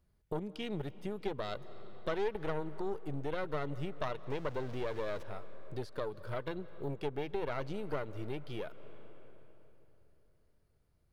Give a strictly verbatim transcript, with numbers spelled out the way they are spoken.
उनकी मृत्यु के बाद परेड ग्राउंड को इंदिरा गांधी पार्क में बदल दिया गया था, जिसका उद्घाटन उनके बेटे राजीव गांधी ने किया।